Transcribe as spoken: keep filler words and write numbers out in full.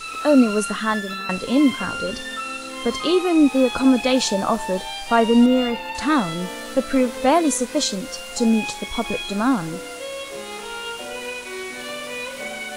Only was the hand-in-hand inn crowded, but even the accommodation offered by the nearest town had proved barely sufficient to meet the public demand.